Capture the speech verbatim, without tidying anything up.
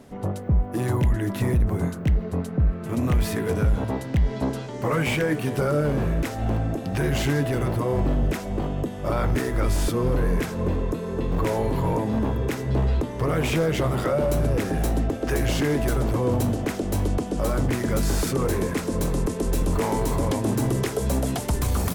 И улететь бы навсегда. Прощай, Китай, дышите ртом, амиго сори, go home. Прощай, Шанхай, дышите ртом, амиго сори, go home.